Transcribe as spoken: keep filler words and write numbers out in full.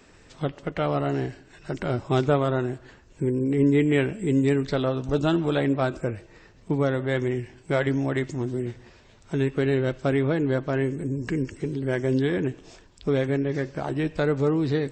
ફટફટાવાળાને વાંધાવાળાને engineer engine ચલાવતો બધાને બોલાવીને વાત કરે, ઉભા રહે બે મિનિટ, ગાડી મોડી પહોંચીને. અને કોઈને વેપારી હોય ને, વેપારી વેગન જોઈએ ને તો વેગનને કહે આજે તારે ભરવું છે,